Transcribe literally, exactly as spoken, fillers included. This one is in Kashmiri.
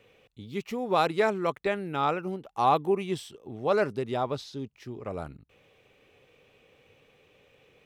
یہِ چھُ واریٛاہ لۄکٹٮ۪ن نالَن ہُنٛد آگُر یُس ویلر دٔریاوَس سۭتۍ چھُ رلان۔